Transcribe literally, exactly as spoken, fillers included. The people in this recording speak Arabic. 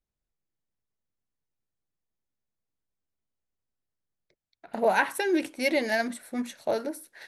هو احسن بكتير ان انا ما اشوفهمش خالص،